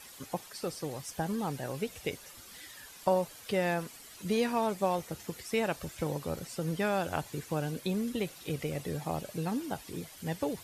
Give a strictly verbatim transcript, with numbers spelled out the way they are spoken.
också så spännande och viktigt. Och eh, vi har valt att fokusera på frågor som gör att vi får en inblick i det du har landat i med boken.